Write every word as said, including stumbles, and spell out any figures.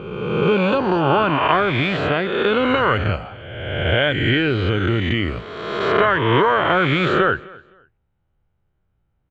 The number one R V site in America. That is a good deal. Start your R V search.